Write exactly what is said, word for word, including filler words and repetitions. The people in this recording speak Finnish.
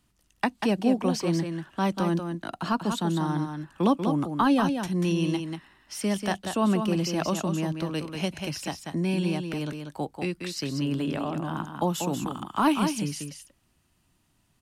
Äkkiä googlasin, laitoin hakusanaan lopun ajat, niin sieltä suomenkielisiä osumia tuli hetkessä neljä pilkku yksi miljoonaa osumaa. Aihe siis